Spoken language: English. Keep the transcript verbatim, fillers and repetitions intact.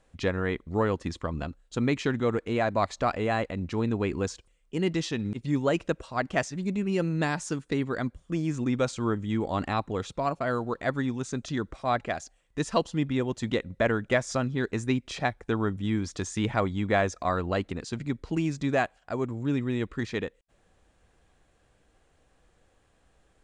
generate royalties from them. So make sure to go to A I box dot A I and join the waitlist. In addition, if you like the podcast, if you could do me a massive favor and please leave us a review on Apple or Spotify or wherever you listen to your podcast. This helps me be able to get better guests on here as they check the reviews to see how you guys are liking it. So if you could please do that, I would really, really appreciate it.